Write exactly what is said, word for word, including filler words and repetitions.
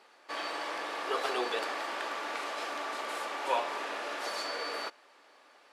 No, I know better. What?